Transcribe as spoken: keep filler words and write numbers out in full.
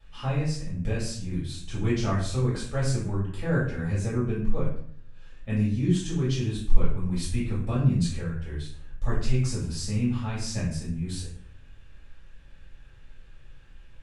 highest and best use to which our so expressive word character has ever been put, and the use to which it is put when we speak of Bunyan's characters partakes of the same high sense and usage.